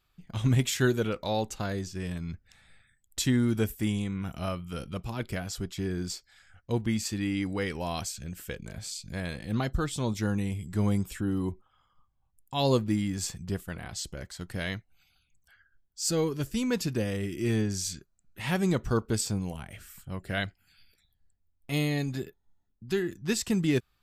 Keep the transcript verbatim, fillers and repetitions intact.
I'll make sure that it all ties in to the theme of the, the podcast, which is obesity, weight loss, and fitness. And, and my personal journey going through all of these different aspects, okay? So the theme of today is having a purpose in life, okay? And there, this can be a